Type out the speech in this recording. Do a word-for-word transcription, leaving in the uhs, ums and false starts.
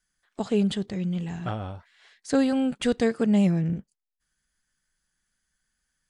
Okey yung tutor nila. Oo. So yung tutor ko na yun